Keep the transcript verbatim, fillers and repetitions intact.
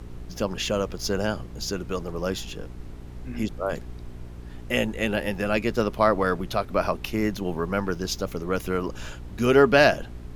Just tell them to shut up and sit down instead of building a relationship. Mhm. He's right. And and and then I get to the part where we talk about how kids will remember this stuff for the rest of their li good or bad.